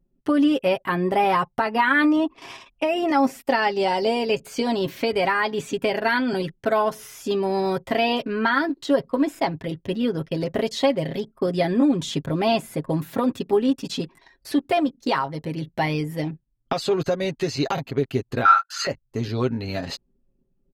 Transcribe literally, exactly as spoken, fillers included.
e Andrea Pagani. E in Australia le elezioni federali si terranno il prossimo tre maggio e come sempre il periodo che le precede è ricco di annunci, promesse, confronti politici su temi chiave per il paese. Assolutamente sì, anche perché tra sette giorni eh,